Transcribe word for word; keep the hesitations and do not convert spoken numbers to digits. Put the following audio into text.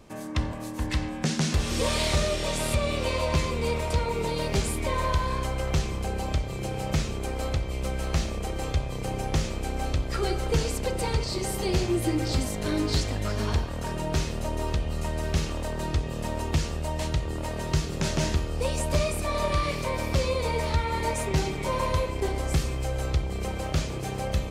Things and just punch the clock. These days my life I feel it has no purpose.